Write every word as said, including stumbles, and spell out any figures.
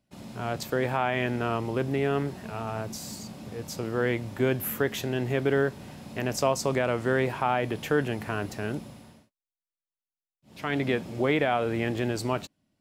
Uh, it's very high in uh, molybdenum. Uh, it's, it's a very good friction inhibitor, and it's also got a very high detergent content. Trying to get weight out of the engine as much